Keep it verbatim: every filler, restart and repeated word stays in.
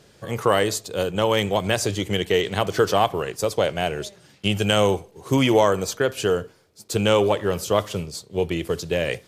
in Christ, uh, knowing what message you communicate and how the church operates. That's why it matters. You need to know who you are in the Scripture to know what your instructions will be for today.